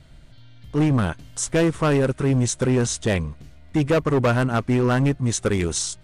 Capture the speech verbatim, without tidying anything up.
lima. Skyfire Tree Misterius Cheng. tiga perubahan api langit misterius.